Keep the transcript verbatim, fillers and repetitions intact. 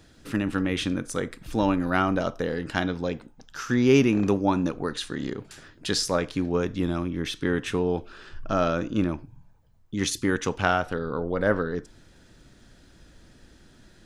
different information that's like flowing around out there and kind of like creating the one that works for you, just like you would, you know, your spiritual, uh, you know, your spiritual path or, or whatever. It's